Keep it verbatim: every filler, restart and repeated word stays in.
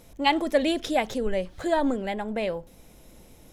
งั้นกูจะรีบเคลียร์คิวเลยเพื่อมึงและน้องเบล